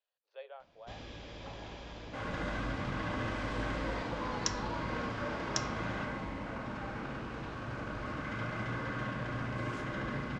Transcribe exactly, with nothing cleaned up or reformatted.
Zadok Black.